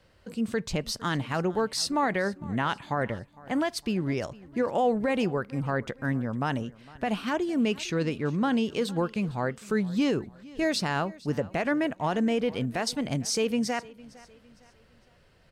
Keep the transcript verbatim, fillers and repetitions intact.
Looking for tips on how to work smarter, not harder. And let's be real, you're already working hard to earn your money, but how do you make sure that your money is working hard for you? Here's how, with a Betterment automated investment and savings app.